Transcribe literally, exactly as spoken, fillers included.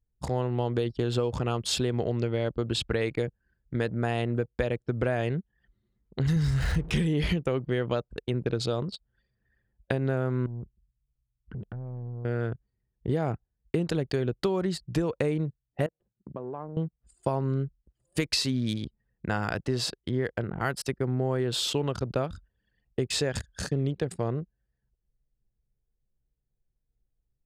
gewoon allemaal een beetje zogenaamd slimme onderwerpen bespreken met mijn beperkte brein. Creëert ook weer wat interessants. En um, uh, ja, intellectuele tories, deel één, het belang van fictie. Nou, het is hier een hartstikke mooie zonnige dag. Ik zeg, geniet ervan.